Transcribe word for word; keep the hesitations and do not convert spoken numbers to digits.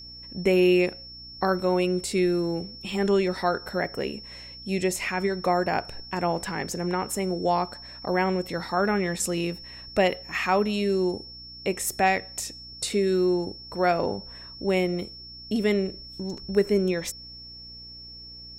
They are going to handle your heart correctly. You just have your guard up at all times. And I'm not saying walk around with your heart on your sleeve, but how do you expect to grow when even within your